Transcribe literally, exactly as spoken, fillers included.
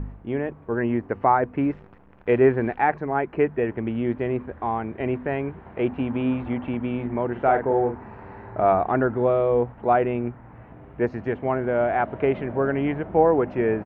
unit. We're going to use the five piece. It is an Axon-like kit that can be used any on anything, A T Vs, U T Vs, motorcycles, uh, underglow, lighting. This is just one of the applications we're going to use it for, which is